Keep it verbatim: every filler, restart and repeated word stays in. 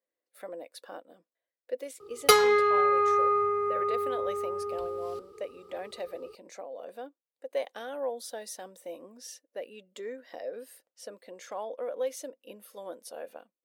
from an ex-partner. But this isn't entirely true. There are definitely things going on that you don't have any control over, but there are also some things that you do have some control or at least some influence over.